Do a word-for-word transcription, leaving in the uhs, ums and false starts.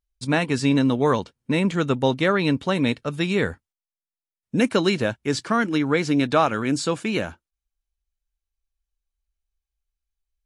magazine in the world named her the Bulgarian Playmate of the Year. Nikolita is currently raising a daughter in Sofia.